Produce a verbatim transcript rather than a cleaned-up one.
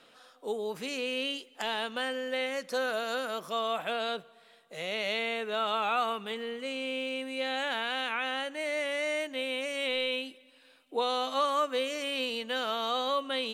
وفي أمل تخحف إذا عملي يعنيني وأبي نومي